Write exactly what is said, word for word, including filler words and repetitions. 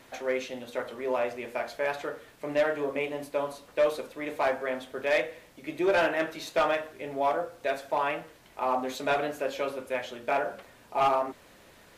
saturation, you'll start to realize the effects faster. From there, do a maintenance dose, dose of three to five grams per day. You can do it on an empty stomach in water. That's fine. Um, there's some evidence that shows that it's actually better. Um,